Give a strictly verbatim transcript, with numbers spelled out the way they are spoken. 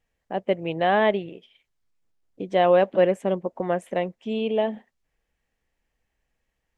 a terminar y, y ya voy a poder estar un poco más tranquila.